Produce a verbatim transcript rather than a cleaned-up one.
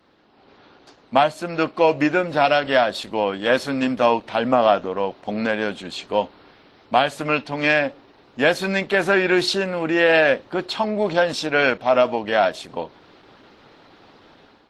말씀 듣고 믿음 자라게 하시고 예수님 더욱 닮아가도록 복 내려주시고 말씀을 통해 예수님께서 이루신 우리의 그 천국 현실을 바라보게 하시고